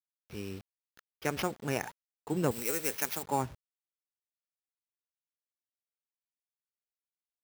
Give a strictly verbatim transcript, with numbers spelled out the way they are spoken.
thì chăm sóc mẹ cũng đồng nghĩa với việc chăm sóc con.